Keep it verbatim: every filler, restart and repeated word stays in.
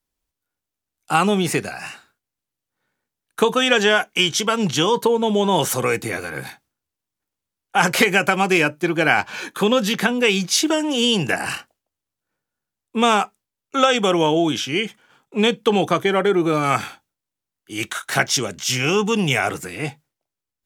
あの店だ。ここいらじゃ一番上等のものを揃えてやがる。明け方までやってるからこの時間が一番いいんだ。まあライバルは多いしネットもかけられるが行く価値は十分にあるぜ。